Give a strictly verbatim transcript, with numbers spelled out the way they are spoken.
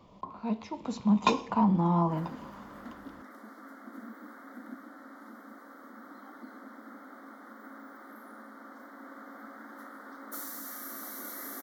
Хочу посмотреть каналы.